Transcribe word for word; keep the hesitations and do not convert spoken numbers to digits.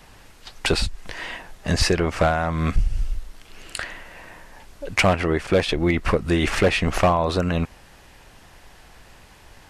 just instead of um, trying to refresh it, we put the fleshing files in and